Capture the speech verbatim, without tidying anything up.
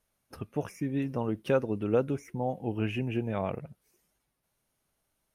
être poursuivi dans le cadre de l'adossement au régime général.